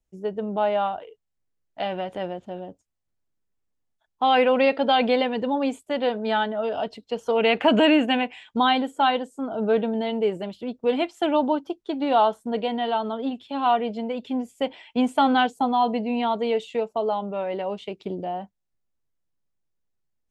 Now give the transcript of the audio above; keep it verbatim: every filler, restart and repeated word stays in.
İzledim bayağı. Evet, evet, evet. Hayır, oraya kadar gelemedim ama isterim yani o- açıkçası oraya kadar izlemek. Miley Cyrus'ın bölümlerini de izlemiştim. İlk bölüm hepsi robotik gidiyor aslında genel anlamda. İlki haricinde, ikincisi insanlar sanal bir dünyada yaşıyor falan böyle o şekilde.